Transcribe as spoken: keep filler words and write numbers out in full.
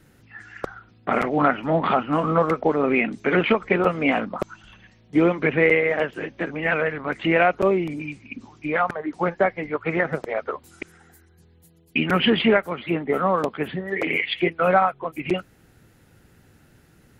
para algunas monjas, no, no recuerdo bien, pero eso quedó en mi alma. Yo empecé a terminar el bachillerato y un día me di cuenta que yo quería hacer teatro. Y no sé si era consciente o no, lo que sé es que no era condición